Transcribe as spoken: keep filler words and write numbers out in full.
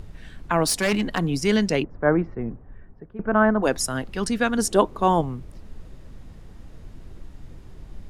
Our Australian and New Zealand dates very soon, so keep an eye on the website, guilty feminist dot com.